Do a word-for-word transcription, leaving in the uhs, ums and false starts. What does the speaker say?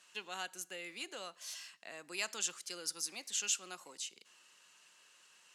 дуже багато здаю відео, бо я теж хотіла зрозуміти, що ж вона хоче.